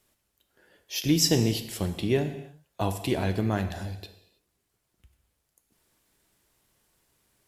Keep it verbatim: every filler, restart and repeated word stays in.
Schließe nicht von dir auf die Allgemeinheit.